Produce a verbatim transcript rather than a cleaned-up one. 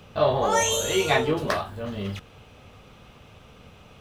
โอ้โหงานยุ่งเหรอช่วงนี้